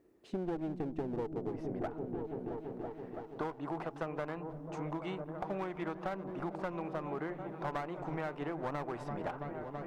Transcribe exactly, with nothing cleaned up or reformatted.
심적인 쟁점으로 보고 있습니다. 또 미국 협상단은 중국이 콩을 비롯한 미국산 농산물을 더 많이 구매하기를 원하고 있습니다.